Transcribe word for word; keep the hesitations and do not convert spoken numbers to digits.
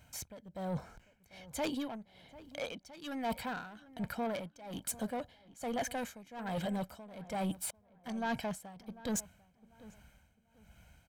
split the bill. Take you on, take you in their car and call it a date. They'll go, say, let's go for a drive, and they'll call it a date. And like I said, it does.